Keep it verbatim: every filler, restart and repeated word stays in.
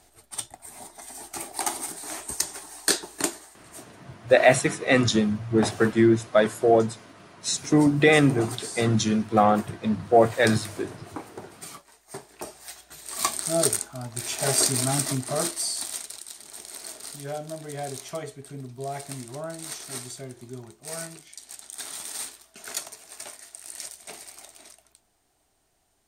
The Essex engine was produced by Ford's Stuyvesant engine plant in Port Elizabeth. Oh, uh, the chassis mounting parts. You have, remember you had a choice between the black and the orange. I decided to go with orange.